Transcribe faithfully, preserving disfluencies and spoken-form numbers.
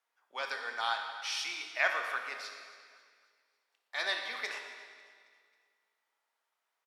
whether or not she ever forgives you. And then you can